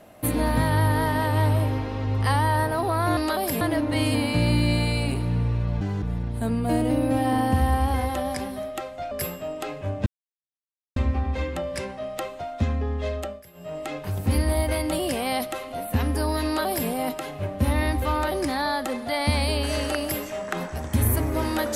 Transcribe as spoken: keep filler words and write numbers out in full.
I don't want to be a murderer. I feel it in the air as I'm doing my hair, preparing for another day.